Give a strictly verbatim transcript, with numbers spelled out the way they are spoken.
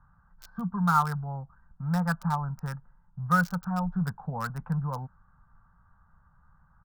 super malleable, mega talented, versatile to the core. They can do a